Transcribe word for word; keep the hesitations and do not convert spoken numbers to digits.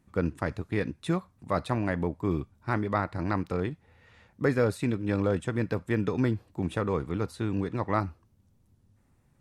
cần phải thực hiện trước và trong ngày bầu cử hai mươi ba tháng năm tới. Bây giờ xin được nhường lời cho biên tập viên Đỗ Minh cùng trao đổi với luật sư Nguyễn Ngọc Lan.